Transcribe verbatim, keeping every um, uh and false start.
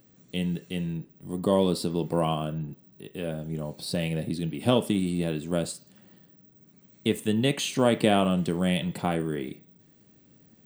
in in regardless of LeBron, uh, you know, saying that he's going to be healthy, he had his rest. If the Knicks strike out on Durant and Kyrie,